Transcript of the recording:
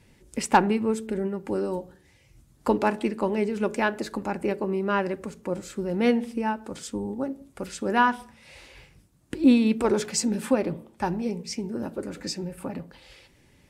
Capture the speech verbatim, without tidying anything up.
están vivos, pero no puedo compartir con ellos lo que antes compartía con mi madre, pues por su demencia, por su, bueno, por su edad y por los que se me fueron, también, sin duda, por los que se me fueron.